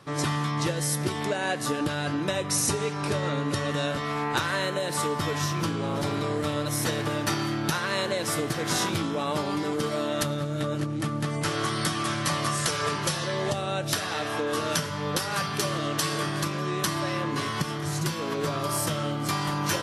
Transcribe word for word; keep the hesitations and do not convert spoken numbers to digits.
Just be glad you're not Mexican, or the I N S will put you on the run. I said the I N S will put you on the run. So you better watch out for the white gun. It'll kill your family, steal your sons.